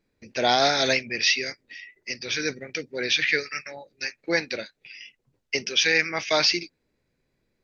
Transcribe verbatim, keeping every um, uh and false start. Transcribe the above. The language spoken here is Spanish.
entrada a la inversión. Entonces de pronto por eso es que uno no, no encuentra. Entonces es más fácil